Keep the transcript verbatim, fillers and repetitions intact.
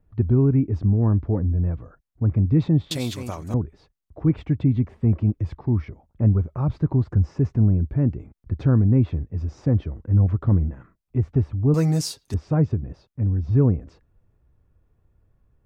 Stability is more important than ever. When conditions change without notice, quick strategic thinking is crucial, and with obstacles consistently impending, determination is essential in overcoming them. It's this willingness, decisiveness, and resilience